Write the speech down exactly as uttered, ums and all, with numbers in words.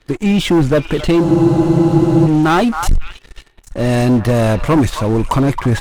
the issues that pertain tonight, and uh, promise I will connect with